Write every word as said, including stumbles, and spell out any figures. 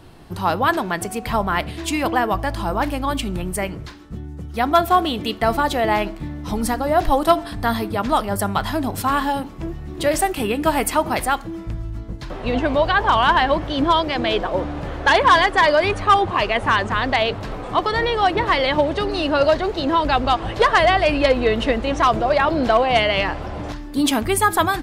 台灣農民直接購買豬肉咧，獲得台灣嘅安全認證。飲品方面，蝶豆花最靚，紅茶個樣普通，但係飲落有陣蜜香同花香。最新奇應該係秋葵汁，完全冇加糖啦，係好健康嘅味道。底下咧就係嗰啲秋葵嘅潺潺地，我覺得呢個一係你好中意佢嗰種健康感覺，一係咧你又完全接受唔到飲唔到嘅嘢嚟嘅。現場捐三十蚊。